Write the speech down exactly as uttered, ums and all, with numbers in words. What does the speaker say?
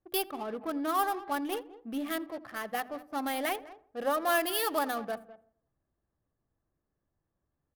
केकहरूको नरमपनले बिहानको खाजाको समयलाई रमणीय बनाउँदछ।